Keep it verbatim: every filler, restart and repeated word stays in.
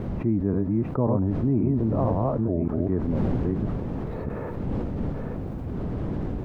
Jesus, he got on his knees and asked for forgiveness.